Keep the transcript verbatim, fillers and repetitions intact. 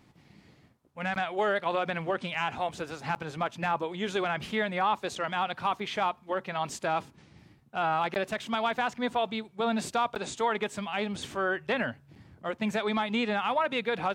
When I'm at work, although I've been working at home, so it doesn't happen as much now, but usually when I'm here in the office or I'm out in a coffee shop working on stuff, uh, I get a text from my wife asking me if I'll be willing to stop at the store to get some items for dinner or things that we might need. And I want to be a good husband.